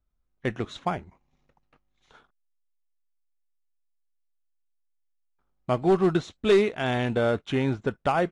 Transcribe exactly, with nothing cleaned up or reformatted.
It looks fine. Now go to display and uh, change the type